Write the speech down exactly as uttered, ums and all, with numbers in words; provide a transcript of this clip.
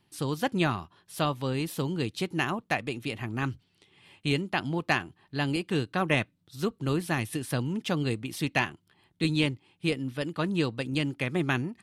số rất nhỏ so với số người chết não tại bệnh viện hàng năm. Hiến tặng mô tạng là nghĩa cử cao đẹp giúp nối dài sự sống cho người bị suy tạng. Tuy nhiên, hiện vẫn có nhiều bệnh nhân kém may mắn